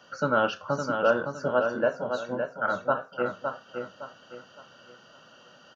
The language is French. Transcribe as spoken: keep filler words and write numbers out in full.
Le personnage principal sera-t-il attention à un parquet?